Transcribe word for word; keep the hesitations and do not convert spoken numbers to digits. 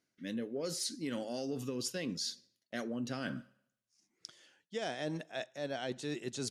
And it was, you know, all of those things at one time. Yeah. And, and I just, it just